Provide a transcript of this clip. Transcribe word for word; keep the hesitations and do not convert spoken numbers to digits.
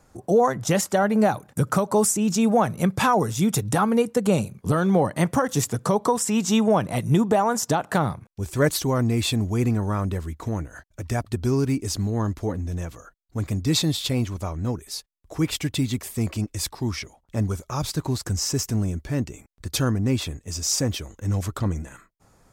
or just starting out, the Coco C G one empowers you to dominate the game. Learn more and purchase the Coco C G one at new balance dot com. With threats to our nation waiting around every corner, adaptability is more important than ever. When conditions change without notice, quick strategic thinking is crucial. And with obstacles consistently impending, determination is essential in overcoming them.